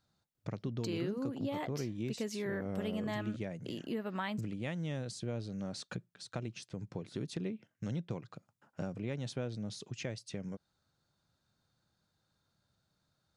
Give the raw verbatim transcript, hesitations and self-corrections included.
про ту долю Do рынка, у которой есть влияние. Влияние связано с, с количеством пользователей, но не только. Влияние связано с участием